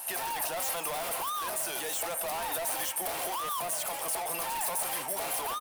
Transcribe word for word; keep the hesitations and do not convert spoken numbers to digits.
Gib dir die Klatsch, wenn du einmal kurz blinzelst. Ja, ich rappe ein, lasse die Spuren rot, das Fass, ich Kompressoren und ich sosse wie ein Hurensohn.